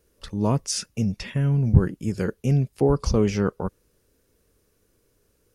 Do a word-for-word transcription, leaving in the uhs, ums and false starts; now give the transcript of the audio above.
Lots in town were either in foreclosure or